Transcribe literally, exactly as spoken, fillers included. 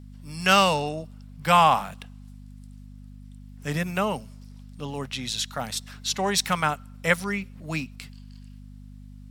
know God. They didn't know the Lord Jesus Christ. Stories come out every week